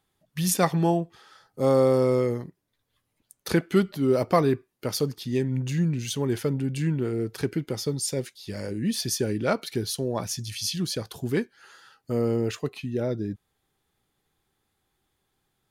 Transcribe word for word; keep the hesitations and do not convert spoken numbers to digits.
bizarrement, euh, très peu de... À part les personnes qui aiment Dune, justement les fans de Dune, euh, très peu de personnes savent qu'il y a eu ces séries-là, parce qu'elles sont assez difficiles aussi à retrouver. Euh, je crois qu'il y a des...